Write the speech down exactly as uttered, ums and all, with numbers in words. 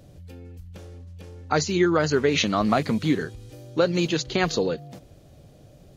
I see your reservation on my computer. Let me just cancel it.